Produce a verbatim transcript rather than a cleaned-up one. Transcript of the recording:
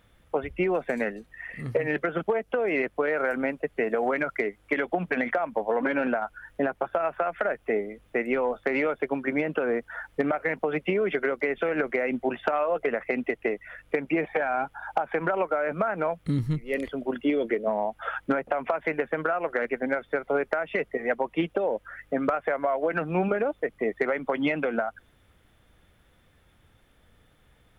positivos en el uh-huh. en el presupuesto, y después realmente este lo bueno es que, que lo cumple en el campo, por lo menos en la en las pasadas zafras este se dio se dio ese cumplimiento de, de márgenes positivos, y yo creo que eso es lo que ha impulsado a que la gente este se empiece a, a sembrarlo cada vez más, ¿no? Uh-huh. Si bien es un cultivo que no no es tan fácil de sembrarlo, que hay que tener ciertos detalles, este de a poquito, en base a, a buenos números, este se va imponiendo en la